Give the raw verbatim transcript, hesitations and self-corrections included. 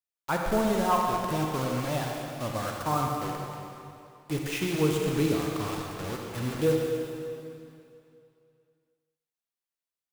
I pointed out the camper and map of our consort, if she was to be our consort in the business.